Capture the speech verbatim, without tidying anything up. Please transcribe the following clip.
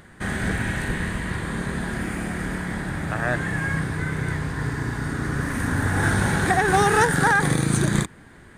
Tahan. Lurus lah.